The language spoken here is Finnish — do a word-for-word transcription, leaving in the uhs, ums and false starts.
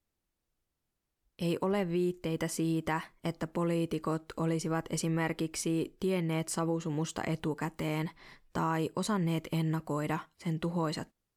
Ei ole viitteitä siitä, että poliitikot olisivat esimerkiksi tienneet savusumusta etukäteen tai osanneet ennakoida sen tuhoisat